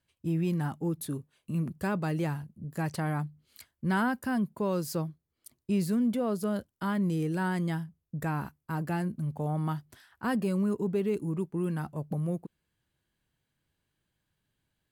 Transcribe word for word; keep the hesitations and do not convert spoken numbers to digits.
iri na otu nke abalị a gachara. N'aka nke ọzọ, izu ndị ọzọ a na-ele anya ga-aga nke ọma. A ga-enwe obere urukpuru na okpomọkụ